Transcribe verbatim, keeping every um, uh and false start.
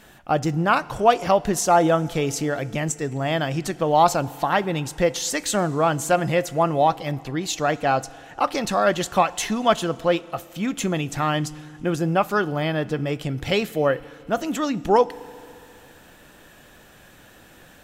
Uh, did not quite help his Cy Young case here against Atlanta. He took the loss on five innings pitched, six earned runs, seven hits, one walk, and three strikeouts. Alcantara just caught too much of the plate a few too many times, and it was enough for Atlanta to make him pay for it. Nothing's really broke